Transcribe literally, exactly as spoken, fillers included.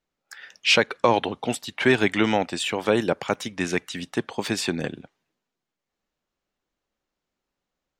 Chaque ordre constitué réglemente et surveille la pratique des activités professionnelles.